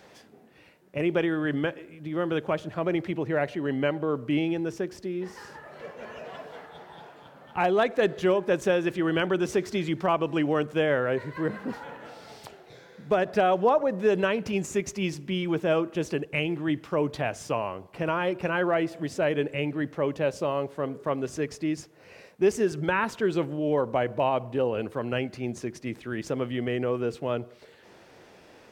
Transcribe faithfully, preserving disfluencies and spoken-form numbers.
Anybody, rem- do you remember the question? How many people here actually remember being in the sixties? I like that joke that says if you remember the sixties, you probably weren't there. Right? But uh, what would the nineteen sixties be without just an angry protest song? Can I can I recite an angry protest song from, from the sixties? This is Masters of War by Bob Dylan from nineteen sixty-three. Some of you may know this one.